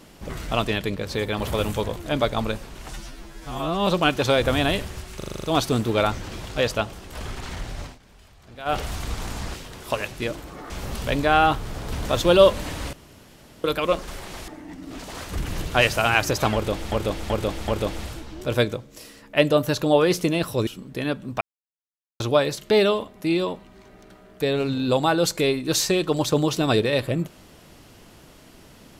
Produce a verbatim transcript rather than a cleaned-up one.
Ahora no tiene Trinket, si le queremos joder un poco. Ven para acá, hombre. Vamos a ponerte eso ahí también, ahí. Tomas tú en tu cara. Ahí está. Venga. Joder, tío. Venga. Para el suelo. Pero cabrón. Ahí está, este está muerto. Muerto, muerto, muerto. Perfecto. Entonces, como veis, tiene jodido. Tiene guays, pero, tío. Pero lo malo es que yo sé cómo somos la mayoría de gente.